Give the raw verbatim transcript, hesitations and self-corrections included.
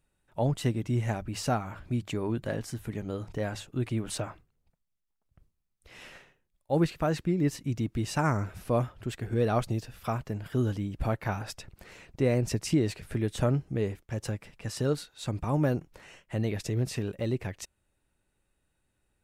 Og tjekke de her bizarre videoer ud, der altid følger med deres udgivelser. Og vi skal faktisk blive lidt i det bizarre, for du skal høre et afsnit fra Den Ridderlige podcast. Det er en satirisk føljeton med Patrick Cassels som bagmand. Han lægger stemme til alle karakterer.